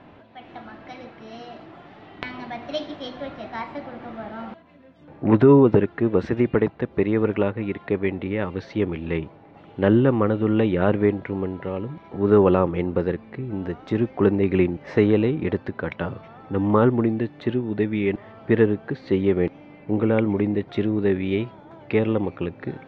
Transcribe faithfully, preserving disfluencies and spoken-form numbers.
மக்களுக்கு நாங்கள் பர்த்டேக்கு சேர்த்து வச்ச காசை கொடுக்க போகிறோம். உதவுவதற்கு வசதி படைத்த பெரியவர்களாக இருக்க வேண்டிய அவசியமில்லை. நல்ல மனதுள்ள யார் வேண்டுமென்றாலும் உதவலாம் என்பதற்கு இந்த சிறு குழந்தைகளின் செயலை எடுத்துக்காட்டாகும். நம்மால் முடிந்த சிறு உதவியை பிறருக்கு செய்ய வேண்டும். உங்களால் முடிந்த சிறு உதவியை கேரள மக்களுக்கு